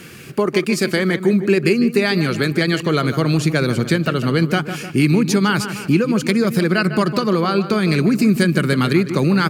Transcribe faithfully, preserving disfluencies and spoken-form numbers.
Porque Kiss F M cumple veinte años, veinte años con la mejor música de los ochenta, los noventa y mucho más. Y lo hemos querido celebrar por todo lo alto en el Within Center de Madrid con una